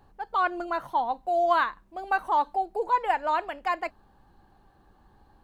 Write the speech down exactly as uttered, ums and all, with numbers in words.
แล้วตอนมึงมาขอกูอ่ะมึงมาขอกูกูก็เดือดร้อนเหมือนกันแต่